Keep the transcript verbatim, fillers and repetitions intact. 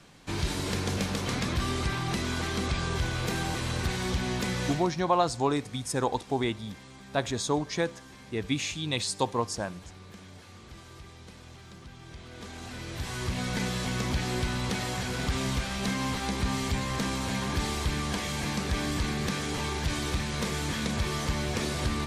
Umožňovala zvolit vícero odpovědí, takže součet je vyšší než sto procent.